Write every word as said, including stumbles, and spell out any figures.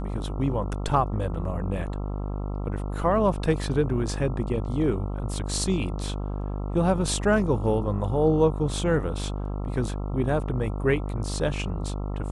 because we want the top men in our net. But if Karloff takes it into his head to get you, and succeeds, he'll have a stranglehold on the whole local service, because we'd have to make great concessions to